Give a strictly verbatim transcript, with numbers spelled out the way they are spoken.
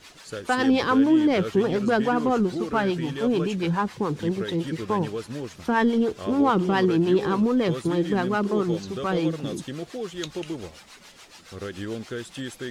Fani Amulle fún ẹgbẹ́ agbábọ́ọ̀lù Super Eagles fún ìdíje AFCON twenty twenty-four. Fani Nwabali ni Amulle fún ẹgbẹ́ agbábọ́ọ̀lù Super Eagles.